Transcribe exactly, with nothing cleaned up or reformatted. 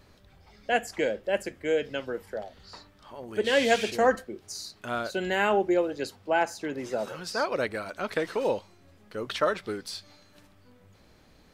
That's good. That's a good number of tries. Holy But now you have shit. the charge boots. Uh, so now we'll be able to just blast through these others. Oh, is that what I got? Okay, cool. Go charge boots.